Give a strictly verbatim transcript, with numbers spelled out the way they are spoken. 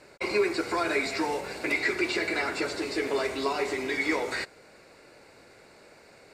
You into Friday's draw, and you could be checking out Justin Timberlake live in New York.